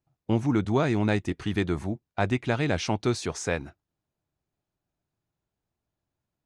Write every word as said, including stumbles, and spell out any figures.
On vous le doit et on a été privé de vous, a déclaré la chanteuse sur scène.